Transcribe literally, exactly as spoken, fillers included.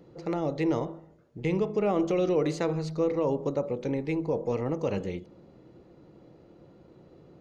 थाना अधीन ढेंगपुरा अंचल ओडिशा भास्कर औपदा प्रतिनिधि अपहरण कर